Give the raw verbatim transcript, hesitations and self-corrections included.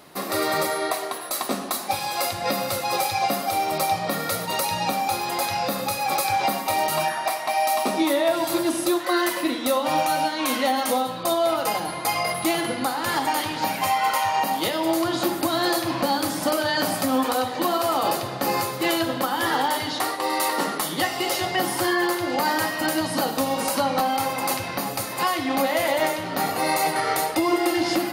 E eu conheci uma crioula na Ilha do Amor, que é demais. E é um anjo quando dança, parece uma flor, que é demais. E a queixa pensando lá na deusa do salão. Ai, ué,